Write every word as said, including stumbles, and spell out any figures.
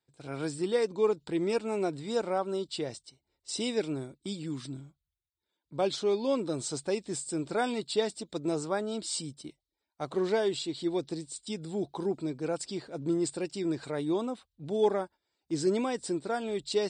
разделяет город примерно на две равные части – северную и южную. Большой Лондон состоит из центральной части под названием Сити, окружающих его тридцати двух крупных городских административных районов, Бора, и занимает центральную часть